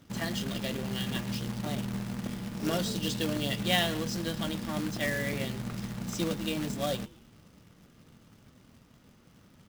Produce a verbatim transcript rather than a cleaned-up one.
attention like I do when I'm actually playing. I'm mostly just doing it, yeah, listen to funny commentary and see what the game is like.